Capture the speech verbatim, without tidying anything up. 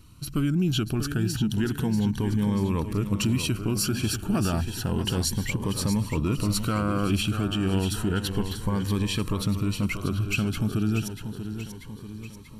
Jest pewien mit, że Polska jest wielką montownią Europy. Oczywiście w Polsce się składa cały czas na przykład samochody. Polska, jeśli chodzi o swój eksport, ma dwadzieścia procent to jest na przykład przemysł motoryzacji.